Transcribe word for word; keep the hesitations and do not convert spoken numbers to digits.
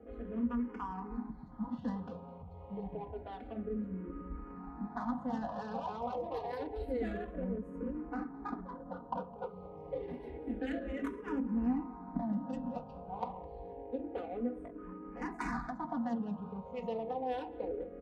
Segundo estado no chão, de volta da pandemia. Então, assim, a aula foi cheia para você. E beleza, né? Então, olha só. Essa, essa tabelinha aqui que eu fiz, ela não é à toa.